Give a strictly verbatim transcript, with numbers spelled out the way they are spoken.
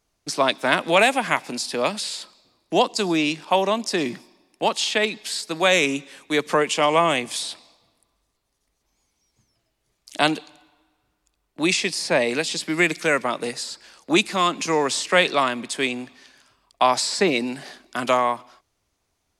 like that, whatever happens to us, what do we hold on to? What shapes the way we approach our lives? And we should say, let's just be really clear about this, we can't draw a straight line between our sin and our